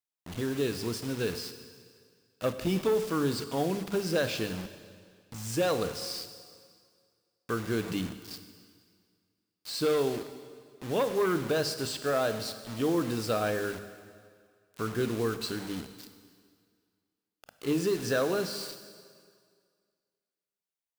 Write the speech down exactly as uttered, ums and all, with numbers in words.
Here it is. Listen to this. A people for his own possession, zealous for good deeds. So, what word best describes your desire for good works or deeds? Is it zealous?